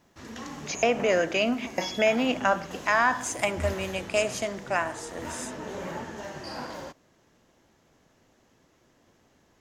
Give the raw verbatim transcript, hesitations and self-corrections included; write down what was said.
J Building has many of the arts and communication classes.